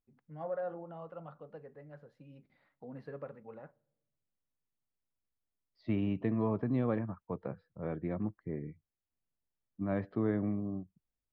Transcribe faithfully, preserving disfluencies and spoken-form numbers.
¿No habrá alguna otra mascota que tengas así con una historia particular? Sí, tengo, he tenido varias mascotas. A ver, digamos que una vez tuve un,